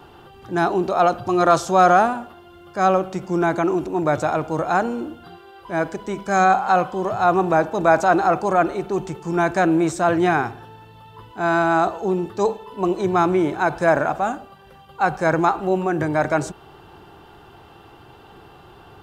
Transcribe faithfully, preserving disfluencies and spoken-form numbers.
Nah, untuk alat pengeras suara, kalau digunakan untuk membaca Al-Quran, ya, ketika Al-Quran, pembacaan Al-Quran itu digunakan misalnya uh, untuk mengimami agar apa? Agar makmum mendengarkan